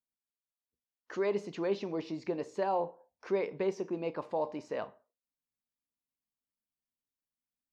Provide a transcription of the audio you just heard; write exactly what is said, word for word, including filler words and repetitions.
create a situation where she's going to sell, create, basically make a faulty sale.